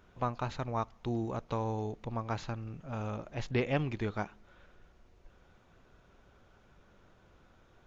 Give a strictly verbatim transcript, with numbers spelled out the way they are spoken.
pemangkasan waktu atau pemangkasan uh, S D M gitu ya Kak.